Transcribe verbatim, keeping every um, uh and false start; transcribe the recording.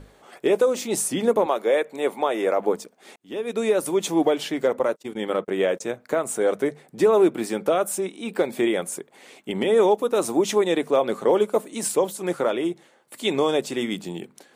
Это очень сильно помогает мне в моей работе. Я веду и озвучиваю большие корпоративные мероприятия, концерты, деловые презентации и конференции. Имею опыт озвучивания рекламных роликов и собственных ролей в кино и на телевидении.